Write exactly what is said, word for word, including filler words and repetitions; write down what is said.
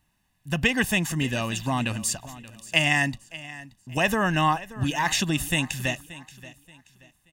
The bigger thing for me, though, is Rondo himself. And whether or not we actually think that